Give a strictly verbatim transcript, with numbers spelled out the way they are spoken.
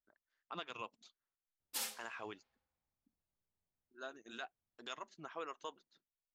انا جربت. انا حاولت. لا لا، جربت ان احاول ارتبط.